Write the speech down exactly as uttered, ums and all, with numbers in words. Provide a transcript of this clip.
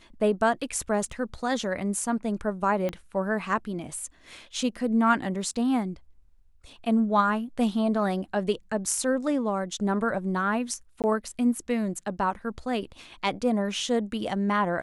They but expressed her pleasure in something provided for her happiness. She could not understand. And why the handling of the absurdly large number of knives, forks, and spoons about her plate at dinner should be a matter